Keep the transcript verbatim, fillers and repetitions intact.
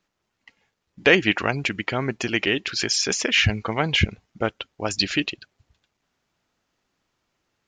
David ran to become a delegate to the secession convention, but was defeated.